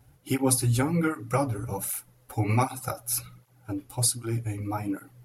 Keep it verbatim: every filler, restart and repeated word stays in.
He was the younger brother of Phommathat and possibly a miner.